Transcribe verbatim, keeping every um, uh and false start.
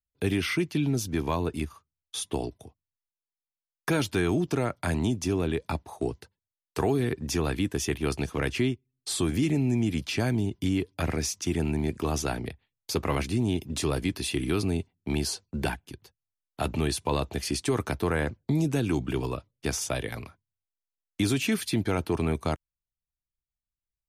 решительно сбивало их с толку. Каждое утро они делали обход. Трое деловито серьезных врачей с уверенными речами и растерянными глазами в сопровождении деловито серьезной мисс Даккет, одной из палатных сестер, которая недолюбливала Яссариана. Изучив температурную карту,